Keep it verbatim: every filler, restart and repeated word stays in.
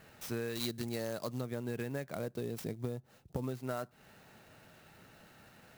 jedynie odnowiony rynek, ale to jest jakby pomysł na